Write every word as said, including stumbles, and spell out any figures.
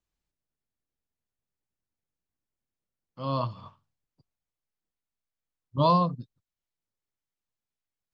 اه. راجل.